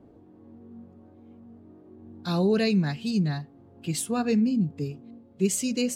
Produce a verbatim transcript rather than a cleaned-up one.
Ahora imagina que suavemente decides